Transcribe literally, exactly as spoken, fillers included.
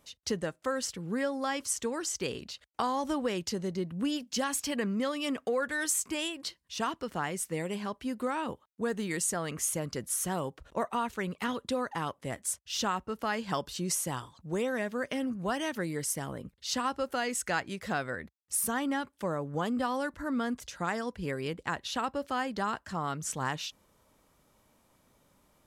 to the first real-life store stage, all the way to the did we just hit a million orders stage. Shopify's there to help you grow. Whether you're selling scented soap or offering outdoor outfits, Shopify helps you sell. Wherever and whatever you're selling, Shopify's got you covered. Sign up for a one dollar per month trial period at shopify.com slash